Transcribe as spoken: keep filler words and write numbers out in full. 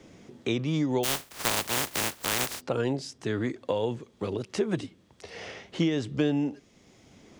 eighty-year-old problem in Einstein's theory of relativity. He has been